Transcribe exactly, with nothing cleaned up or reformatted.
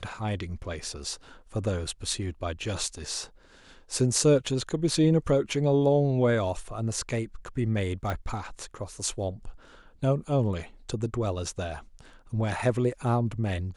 hiding places for those pursued by justice, since searchers could be seen approaching a long way off and escape could be made by paths across the swamp, known only to the dwellers there, and where heavily armed men